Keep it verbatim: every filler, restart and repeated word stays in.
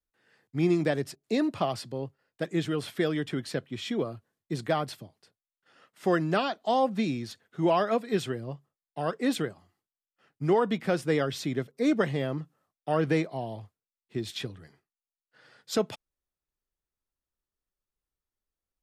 meaning that it's impossible that Israel's failure to accept Yeshua is God's fault. For not all these who are of Israel are Israel, nor because they are seed of Abraham are they all his children. So